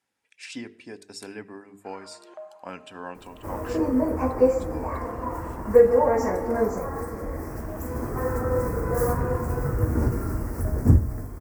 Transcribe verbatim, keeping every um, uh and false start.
She appeared as a Liberal voice on a Toronto talk show. At this point, the doors are closing.